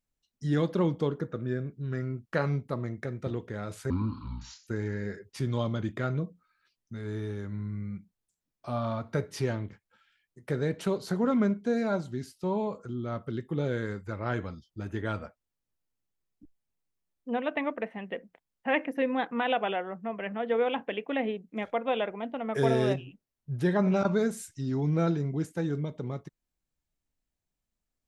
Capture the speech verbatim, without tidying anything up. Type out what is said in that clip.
Y otro autor que también me encanta, me encanta lo que hace, este, chino-americano, eh, uh, Ted Chiang, que de hecho seguramente has visto la película de The Arrival, La Llegada. No lo tengo presente. Sabes que soy ma mala para los nombres, ¿no? Yo veo las películas y me acuerdo del argumento, no me acuerdo eh, del... Llegan naves y una lingüista y un matemático